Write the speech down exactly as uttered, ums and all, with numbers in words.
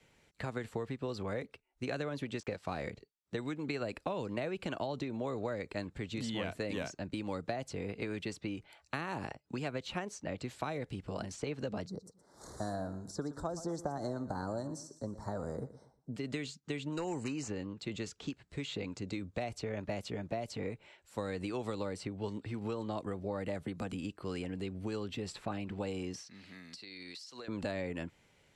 covered four people's work, the other ones would just get fired. There wouldn't be like, oh, now we can all do more work and produce yeah, more things yeah. and be more better. It would just be, ah, we have a chance now to fire people and save the budget. Um, so because there's that imbalance in power, th- there's there's no reason to just keep pushing to do better and better and better for the overlords who will who will not reward everybody equally, and they will just find ways mm-hmm. to slim down and